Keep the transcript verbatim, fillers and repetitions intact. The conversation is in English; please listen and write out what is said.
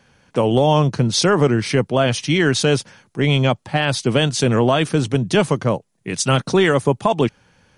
The long conservatorship last year says bringing up past events in her life has been difficult. It's not clear if a publisher